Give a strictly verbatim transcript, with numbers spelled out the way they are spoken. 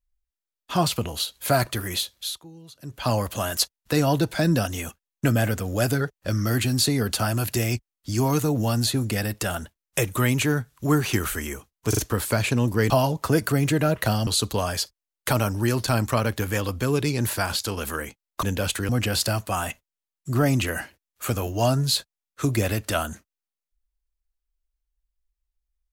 Hospitals, factories, schools, and power plants, they all depend on you. No matter the weather, emergency, or time of day, you're the ones who get it done. At Grainger, we're here for you. With professional-grade call, click Grainger dot com supplies. Count on real-time product availability and fast delivery. Industrial or just stop by. Grainger, for the ones who get it done.